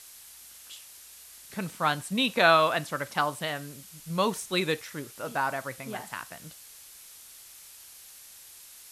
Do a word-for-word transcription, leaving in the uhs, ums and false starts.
confronts Nico and sort of tells him mostly the truth about everything yes. that's happened.